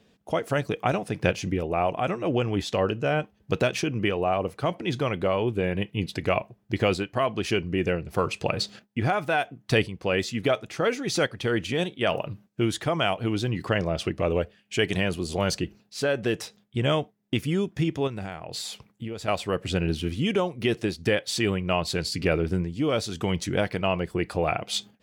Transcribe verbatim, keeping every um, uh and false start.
quite frankly, I don't think that should be allowed. I don't know when we started that, but that shouldn't be allowed. If a company's going to go, then it needs to go because it probably shouldn't be there in the first place. You have that taking place. You've got the Treasury Secretary, Janet Yellen, who's come out, who was in Ukraine last week, by the way, shaking hands with Zelensky, said that, you know, if you people in the House, U S House of Representatives, if you don't get this debt ceiling nonsense together, then the U S is going to economically collapse.